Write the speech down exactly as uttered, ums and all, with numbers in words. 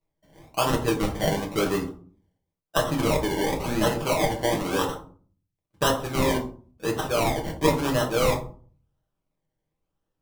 I'm gonna take this time and say that I see that I see that all the fun there. That's the new, it's uh, broken in that there.